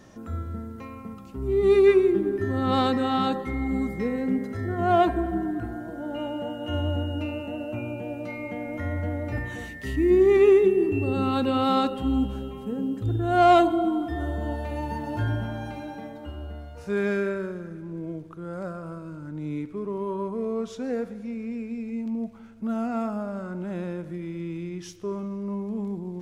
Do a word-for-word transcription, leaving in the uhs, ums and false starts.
προσευχή μου να ανέβει στο νου.